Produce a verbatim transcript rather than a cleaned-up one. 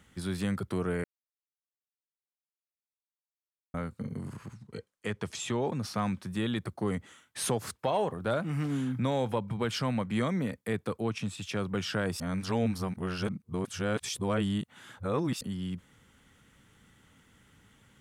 изузен, которые... Это все на самом-то деле такой soft power, да, mm-hmm. но в большом объеме это очень сейчас большая Джомзом уже и